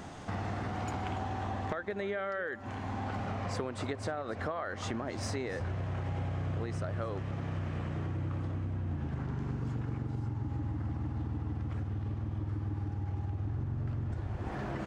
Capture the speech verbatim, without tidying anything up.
Park in the yard. So when she gets out of the car, she might see it. At least I hope.